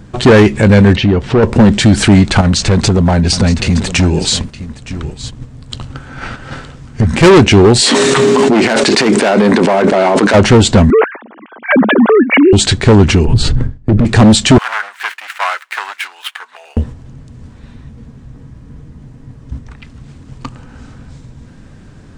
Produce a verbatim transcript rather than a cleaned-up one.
an energy of four point two three times ten to the minus nineteenth joules. In kilojoules, we have to take that and divide by Avogadro's number to kilojoules. It becomes two hundred fifty-five kilojoules per mole.